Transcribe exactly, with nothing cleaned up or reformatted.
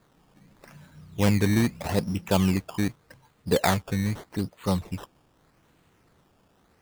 When the lead had become liquid, the alchemist took from his